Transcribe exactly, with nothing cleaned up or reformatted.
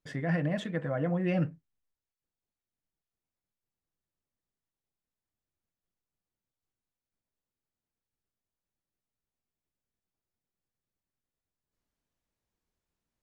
Sigas en eso y que te vaya muy bien.